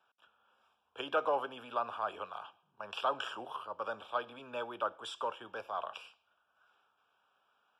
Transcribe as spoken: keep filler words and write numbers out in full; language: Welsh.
Peid â gofyn i fi lanhau hwnna. Mae'n llawn llwch a byddai'n rhaid i fi newid a gwisgo rhywbeth arall.